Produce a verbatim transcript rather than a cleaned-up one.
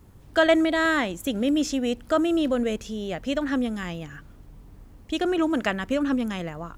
ก็เล่นไม่ได้สิ่งไม่มีชีวิตก็ไม่มีบนเวทีอ่ะพี่ต้องทำยังไงอ่ะพี่ก็ไม่รู้เหมือนกันนะพี่ต้องทำยังไงแล้วอ่ะ